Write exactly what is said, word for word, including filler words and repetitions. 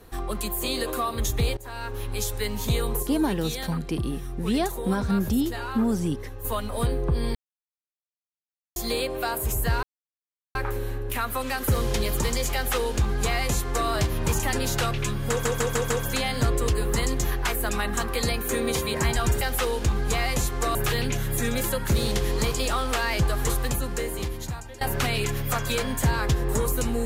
Und die Ziele kommen später. Ich bin hier um gemalos punkt de. Wir machen die Musik. Von unten. Ich lebe, was ich sag. Kam von ganz unten, jetzt bin ich ganz oben. Yeah, ich roll, ich kann nie stoppen. Hoch, hoch, hoch, hoch, hoch wie ein Lottogewinn. Eis an meinem Handgelenk, fühl mich wie ein Auto ganz oben. Yeah, ich roll drin, fühl mich so clean. Lately on right, doch ich bin zu busy. Stapel das Pace, fuck jeden Tag. Große Move.